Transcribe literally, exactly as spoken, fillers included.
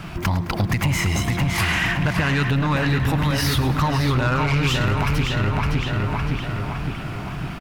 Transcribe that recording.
ont, ont été saisis. La période de Noël est propice au cambriolage, c'est parti, c'est parti, c'est parti.